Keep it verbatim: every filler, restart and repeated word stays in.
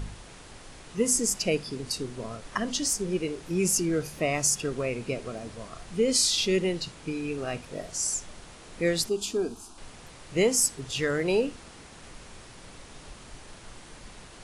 This is taking too long. I just need an easier, faster way to get what I want. This shouldn't be like this. Here's the truth. This journey